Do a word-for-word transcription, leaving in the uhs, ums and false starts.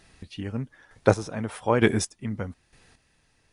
dass es eine Freude ist, ihm beim